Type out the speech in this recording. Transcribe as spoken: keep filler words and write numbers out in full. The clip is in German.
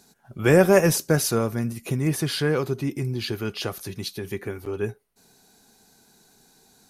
Wäre es besser, wenn die chinesische oder die indische Wirtschaft sich nicht entwickeln würde?